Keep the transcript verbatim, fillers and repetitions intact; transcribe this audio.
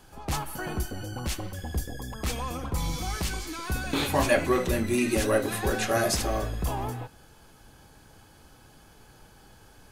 Performed at Brooklyn Vegan right before Trash Talk.